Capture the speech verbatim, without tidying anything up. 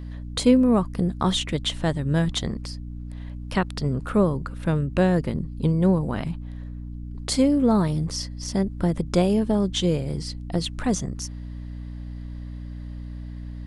two Moroccan ostrich feather merchants, Captain Krog from Bergen in Norway, two lions sent by the Dey of Algiers as presents,